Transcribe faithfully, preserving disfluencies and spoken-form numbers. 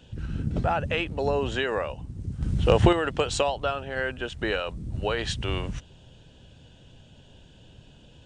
about eight below zero. So if we were to put salt down here, it'd just be a waste of